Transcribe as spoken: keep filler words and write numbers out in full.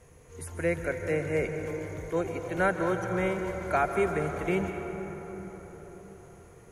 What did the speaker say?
spray करते हैं तो इतना डोज में काफ़ी बेहतरीन